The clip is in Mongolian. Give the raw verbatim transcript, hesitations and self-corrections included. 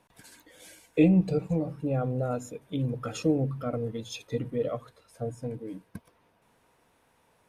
Энэ турьхан охины амнаас ийм гашуун үг гарна гэж тэрбээр огт санасангүй.